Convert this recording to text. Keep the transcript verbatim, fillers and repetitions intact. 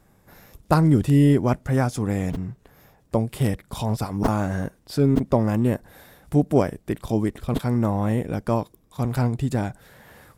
ตั้งอยู่ที่วัดพระยาสุเรนตรงเขตคลองสามวาซึ่งตรงนั้นเนี่ยผู้ป่วยติดโควิดค่อนข้างน้อยแล้วก็ค่อนข้างที่จะ